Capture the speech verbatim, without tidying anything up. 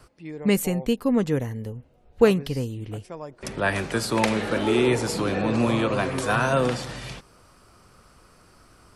Me sentí como llorando. Fue increíble. La gente estuvo muy feliz, estuvimos muy organizados.